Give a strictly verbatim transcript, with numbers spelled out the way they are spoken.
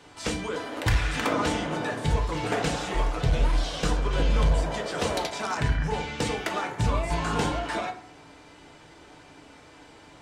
Swift, you got me with that fucking bitch shit. Couple of notes to get your hog tied, rope, dope like tons of coke cut.